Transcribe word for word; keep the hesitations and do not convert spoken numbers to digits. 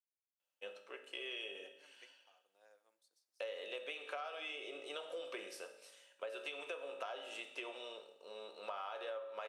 porque é bem caro, né? Vamos ser sinceros. É, ele é bem caro e, e não compensa. Mas eu tenho muita vontade de ter um, um, uma área mais